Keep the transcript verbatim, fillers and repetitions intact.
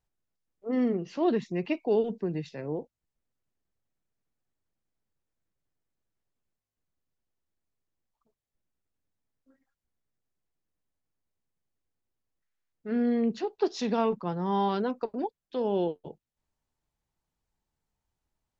うん、そうですね。結構オープンでしたよ。うん、ちょっと違うかな。なんかもっと、